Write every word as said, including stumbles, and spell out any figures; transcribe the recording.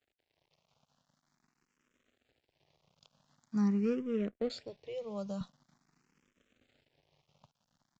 Норвегия, Осло, природа.